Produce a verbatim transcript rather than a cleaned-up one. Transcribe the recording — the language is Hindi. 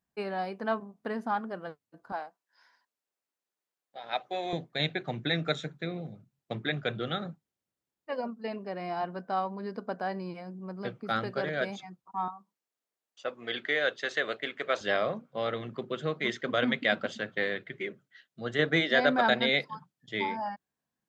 दे रहा है, इतना परेशान कर रखा है। आप कहीं पे कंप्लेन कर सकते हो, कंप्लेन कर दो ना। क्या कंप्लेन करें यार, बताओ, मुझे तो पता नहीं है मतलब एक किस काम पे करें, करते अच्छा हैं। हाँ। सब मिलके अच्छे से वकील के पास जाओ और उनको पूछो कि इसके बारे में क्या कर सकते हैं, क्योंकि मुझे भी नहीं ज्यादा पता मैम ने नहीं है। जी। सोचा है,